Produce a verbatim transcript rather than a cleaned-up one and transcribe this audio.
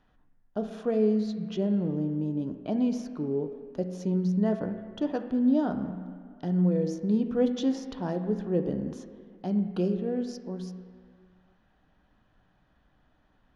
a phrase generally meaning any school that seems never to have been young, and wears knee breeches tied with ribbons, and gaiters or